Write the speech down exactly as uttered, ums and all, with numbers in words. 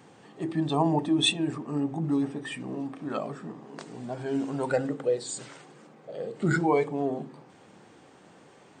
Et puis nous avons monté aussi un, un groupe de réflexion plus large. On avait un, un organe de presse, euh, toujours avec mon,